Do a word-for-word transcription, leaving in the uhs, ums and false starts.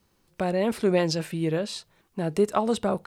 parainfluenzavirus. Nou, dit alles bij elkaar